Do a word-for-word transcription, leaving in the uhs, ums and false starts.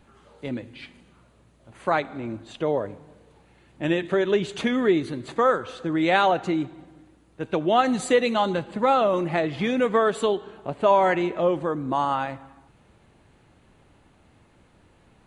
image, a frightening story. And it for at least two reasons. First, the reality that the one sitting on the throne has universal authority over my